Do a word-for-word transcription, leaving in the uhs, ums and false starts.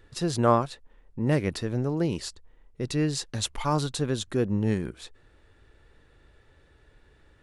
It is not negative in the least. It is as positive as good news.